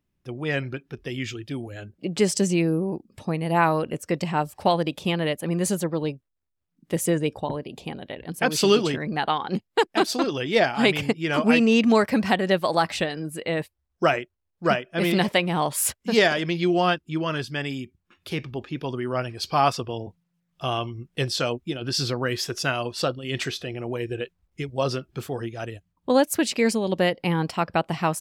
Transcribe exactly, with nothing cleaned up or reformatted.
the win, but but they usually do win. Just as you pointed out, it's good to have quality candidates. I mean, this is a really, this is a quality candidate. And so Absolutely. we should be cheering that on. Absolutely. Yeah. like, I mean, you know, we I, need more competitive elections if. Right. Right. I if mean, nothing else. yeah. I mean, you want, you want as many capable people to be running as possible. Um, and so, you know, this is a race that's now suddenly interesting in a way that it, it wasn't before he got in. Well, let's switch gears a little bit and talk about the House